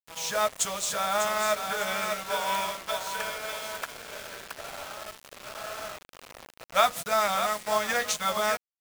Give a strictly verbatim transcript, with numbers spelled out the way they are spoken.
شب چو شب دلوام بشه رفتم ما یک نبرد